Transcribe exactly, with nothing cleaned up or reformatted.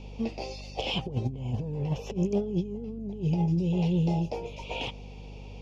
Whenever I feel you near me.